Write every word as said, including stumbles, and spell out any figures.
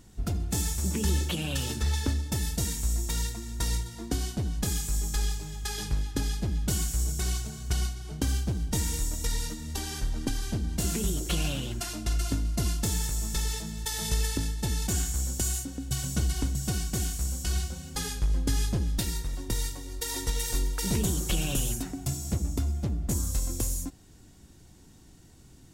Beat Game. Beat Game. Beat Game.